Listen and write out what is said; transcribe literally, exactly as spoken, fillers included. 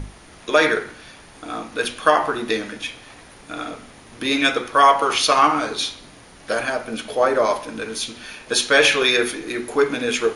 later. Um, that's property damage. Uh, being of the proper size, that happens quite often. That it's, especially if equipment is replaced.